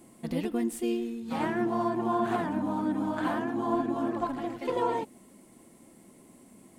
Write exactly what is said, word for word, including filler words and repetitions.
Adelugwensi.